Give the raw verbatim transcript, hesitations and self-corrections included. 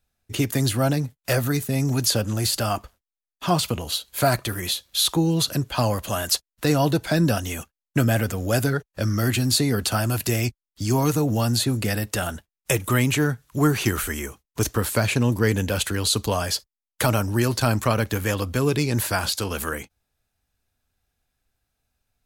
To keep things running, everything would suddenly stop. Hospitals, factories, schools, and power plants, they all depend on you. No matter the weather, emergency, or time of day, you're the ones who get it done. At Grainger, we're here for you with professional-grade industrial supplies. Count on real-time product availability and fast delivery.